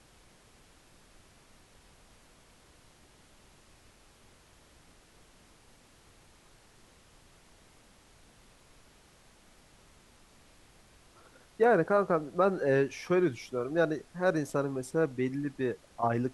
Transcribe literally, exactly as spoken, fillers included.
Yani kanka ben e, şöyle düşünüyorum. Yani her insanın mesela belli bir aylık